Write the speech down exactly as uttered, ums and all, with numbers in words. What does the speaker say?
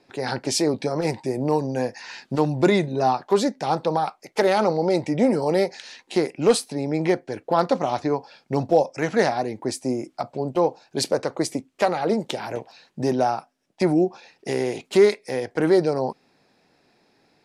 che anche se ultimamente non, non brilla così tanto, ma creano momenti di unione che lo streaming, per quanto pratico, non può replicare in questi, appunto, rispetto a questi canali in chiaro della tivù eh, che eh, prevedono